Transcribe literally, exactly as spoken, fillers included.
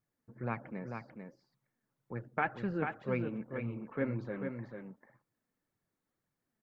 blackness, blackness, with patches, with patches of green, green and crimson, crimson,